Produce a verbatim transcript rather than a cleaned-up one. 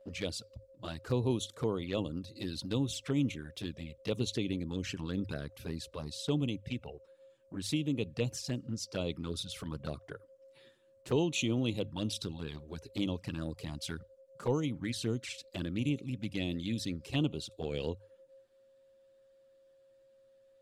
Jessup. My co-host Corey Yelland is no stranger to the devastating emotional impact faced by so many people receiving a death sentence diagnosis from a doctor. Told she only had months to live with anal canal cancer, Corey researched and immediately began using cannabis oil